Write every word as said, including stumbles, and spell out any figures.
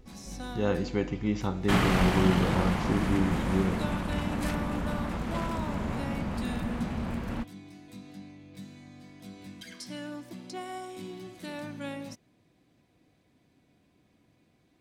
Yeah, it's practically something that I do that I still feel is weird.